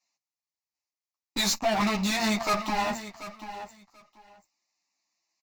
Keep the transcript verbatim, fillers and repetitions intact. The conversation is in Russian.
испуг людей и котов.